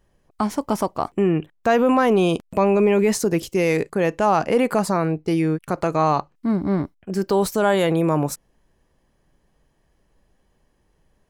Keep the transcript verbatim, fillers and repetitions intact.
あ、そっかそっか。うん。だいぶ前に番組のゲストで来てくれたエリカさんっていう方が、うんうん、ずっとオーストラリアに今も